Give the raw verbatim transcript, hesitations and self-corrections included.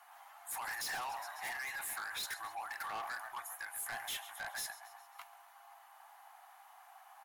For his help, Henry the First rewarded Robert with the French vexin.